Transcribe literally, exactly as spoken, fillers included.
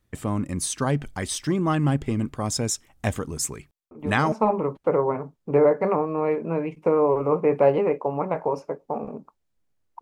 iPhone and Stripe, I streamline my payment process effortlessly. Yo me Now, asombro, pero bueno, de verdad que no, no he, no he visto los detalles de cómo es la cosa con,